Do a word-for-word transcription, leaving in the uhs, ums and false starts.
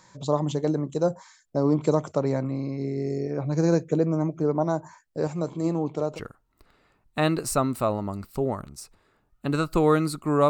بصراحه مش اقل من كده، ويمكن اكتر يعني. احنا كده كده اتكلمنا ان ممكن يبقى معانا احنا اتنين وثلاثه. And some fell among thorns, and the thorns grew up